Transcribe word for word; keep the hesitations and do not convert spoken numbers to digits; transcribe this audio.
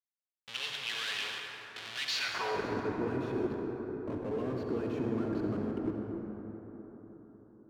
The glaciers of the last glacial maximum.